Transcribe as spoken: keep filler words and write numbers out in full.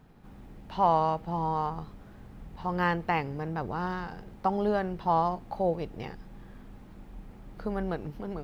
พอพอพองานแต่งมันแบบว่าต้องเลื่อนเพราะโควิดเนี่ยคือมันเหมือนมันเหมือน